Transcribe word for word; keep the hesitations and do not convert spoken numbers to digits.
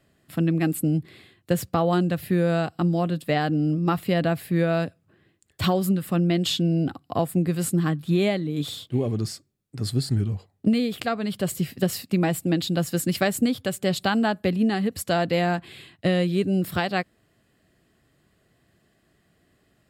von dem Ganzen, dass Bauern dafür ermordet werden, Mafia dafür, Tausende von Menschen auf dem Gewissen hat, jährlich. Du, aber das, das wissen wir doch. Nee, ich glaube nicht, dass die, dass die meisten Menschen das wissen. Ich weiß nicht, dass der Standard Berliner Hipster, der äh, jeden Freitag